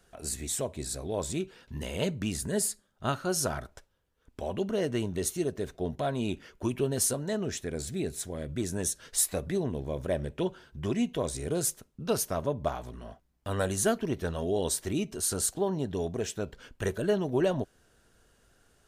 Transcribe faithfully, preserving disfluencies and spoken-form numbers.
с високи залози не е бизнес, а хазарт. По-добре е да инвестирате в компании, които несъмнено ще развият своя бизнес стабилно във времето, дори този ръст да става бавно. Анализаторите на Уол Стрит са склонни да обръщат прекалено голямо